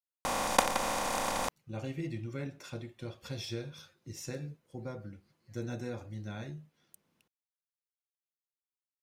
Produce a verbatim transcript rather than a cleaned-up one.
L'arrivée du nouvel traducteur Presger et celle, probable, d'Annader Minaey